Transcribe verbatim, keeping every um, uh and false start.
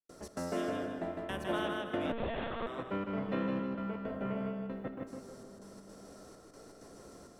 That's my